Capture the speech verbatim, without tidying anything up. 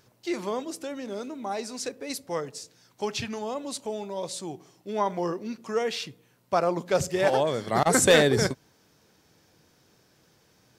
que vamos terminando mais um C P Esportes. Continuamos com o nosso um amor, um crush para Lucas Guerra. Ó, vai virar uma série isso.